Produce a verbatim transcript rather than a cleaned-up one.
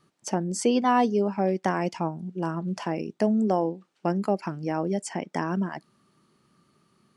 陳師奶要去大棠欖堤東路搵個朋友一齊打麻